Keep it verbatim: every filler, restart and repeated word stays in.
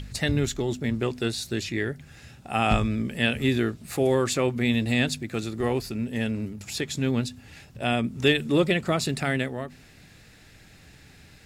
ten new schools being built this this year, um, and either four or so being enhanced because of the growth, and, and six new ones. Um, they're looking across the entire network.